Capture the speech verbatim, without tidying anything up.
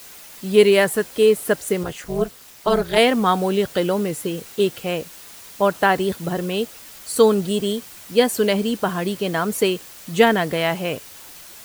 ये रियासत के सबसे मशहूर और गैर मामूली किलों में से एक है और तारीख़ भर में सोनगिरी या सुनहरी पहाड़ी के नाम से जाना गया है।